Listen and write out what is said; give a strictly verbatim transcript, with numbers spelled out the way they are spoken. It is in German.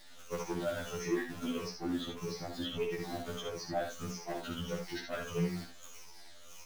Das moderne Vertreten wird als Politikus von sich nur die Kompetenz meistens autodidaktisch beibringen.